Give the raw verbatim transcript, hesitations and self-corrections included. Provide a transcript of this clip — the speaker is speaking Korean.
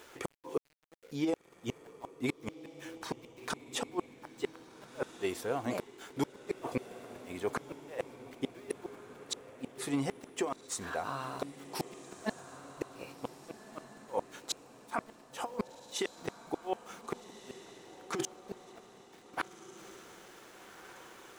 이해 이게 처분 돼 있어요. 그러니까 누구 얘기죠. 근데 예술인 혜택 조항이 있습니다. 아. 처음 시작됐고 그, 그